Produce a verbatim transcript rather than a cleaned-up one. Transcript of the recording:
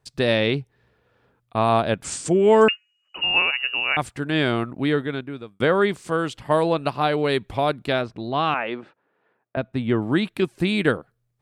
Day uh, at four afternoon. We are going to do the very first Harland Highway podcast live at the Eureka Theater.